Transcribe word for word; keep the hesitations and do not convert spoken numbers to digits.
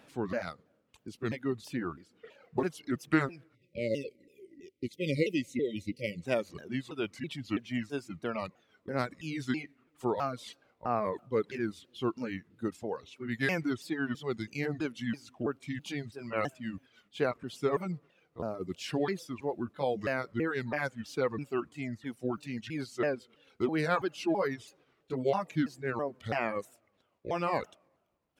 for that. It's been a good series, but it's it's been uh, it's been a heavy series at times, hasn't it? These are the teachings of Jesus. That they're not they're not easy for us, uh, but it is certainly good for us. We began this series with the end of Jesus' core teachings in Matthew chapter seven. Uh, the choice is what we're called that. There in Matthew seven, thirteen through fourteen, Jesus says that we have a choice to walk his narrow path or not.